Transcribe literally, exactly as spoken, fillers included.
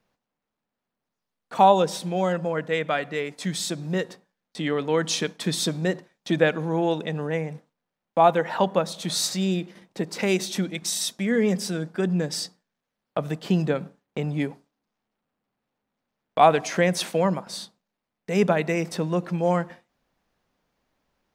Call us more and more day by day to submit to your lordship, to submit to that rule and reign. Father, help us to see, to taste, to experience the goodness of the kingdom in you. Father, transform us day by day to look more